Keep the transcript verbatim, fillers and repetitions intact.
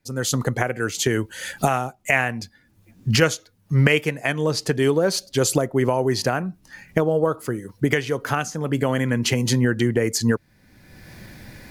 and there's some competitors too, uh, and just make an endless to-do list, just like we've always done, it won't work for you because you'll constantly be going in and changing your due dates and your